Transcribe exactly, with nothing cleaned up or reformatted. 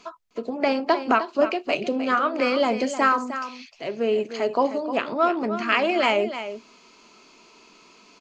tôi cũng đang tất bật với các bạn trong nhóm để làm cho xong. Tại vì thầy cô hướng dẫn á, mình thấy là